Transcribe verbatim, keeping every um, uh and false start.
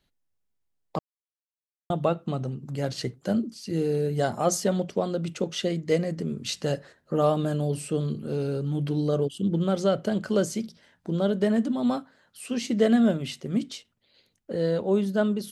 bakmadım gerçekten. Ee, yani Asya mutfağında birçok şey denedim. İşte ramen olsun, e, noodle'lar olsun. Bunlar zaten klasik. Bunları denedim ama sushi denememiştim hiç. Ee, o yüzden bir